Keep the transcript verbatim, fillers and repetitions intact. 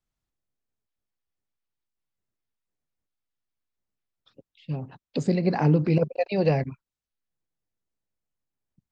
अच्छा, तो फिर लेकिन आलू पीला पीला नहीं हो जाएगा?